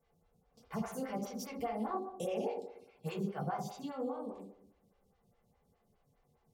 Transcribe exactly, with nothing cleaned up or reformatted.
박수 같이 칠까요? 에? 에디가 마시오.